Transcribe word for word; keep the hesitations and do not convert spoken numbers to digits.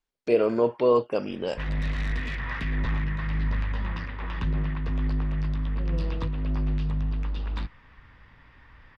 pero no puedo caminar.